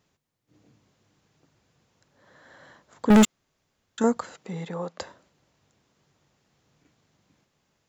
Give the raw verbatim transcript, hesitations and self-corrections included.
включи шаг вперед